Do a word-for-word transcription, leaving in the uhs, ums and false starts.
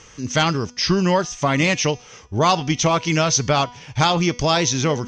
and founder of True North Financial. Rob will be talking to us about how he applies his over